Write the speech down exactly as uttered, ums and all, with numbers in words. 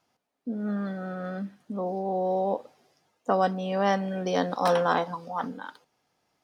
อืม รู้ แต่วันนี้แว่นเรียนออนไลน์ทั้งวันน่ะ